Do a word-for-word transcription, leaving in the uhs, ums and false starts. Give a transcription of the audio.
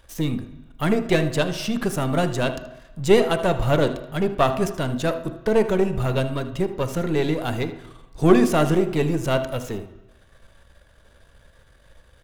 सिंग आणि त्यांच्या शीख साम्राज्यात, जे आता भारत आणि पाकिस्तानच्या उत्तरेकडील भागांमध्ये पसरलेले आहे, होळी साजरी केली जात असे.